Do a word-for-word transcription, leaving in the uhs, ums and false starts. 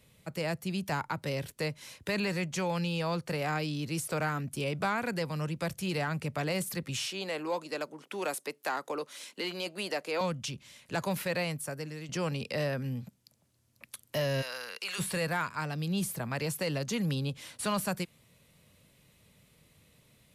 attività aperte. Per le regioni, oltre ai ristoranti e ai bar, devono ripartire anche palestre, piscine, luoghi della cultura, spettacolo. Le linee guida che oggi la conferenza delle regioni ehm, eh, illustrerà alla ministra Maria Stella Gelmini sono state